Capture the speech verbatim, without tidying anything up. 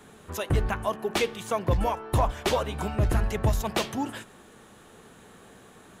यता अर्को केटीसँग म ख परि घुम्न जान्थे बसन्तपुर